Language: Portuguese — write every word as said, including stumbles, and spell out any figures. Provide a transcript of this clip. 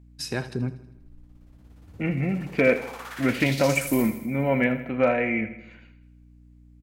certo, né? Uhum. Você, você então, tipo, no momento vai